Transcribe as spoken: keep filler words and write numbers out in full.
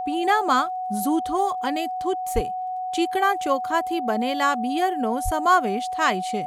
પીણાંમાં ઝુથો અને થુત્સે, ચીકણા ચોખાથી બનેલા બીયરનો સમાવેશ થાય છે.